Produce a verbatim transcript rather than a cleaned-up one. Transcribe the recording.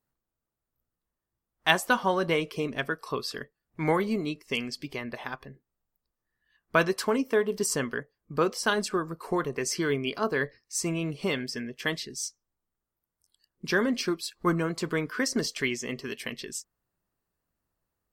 As the holiday came ever closer, more unique things began to happen. By the twenty-third of December, both sides were recorded as hearing the other singing hymns in the trenches. German troops were known to bring Christmas trees into the trenches.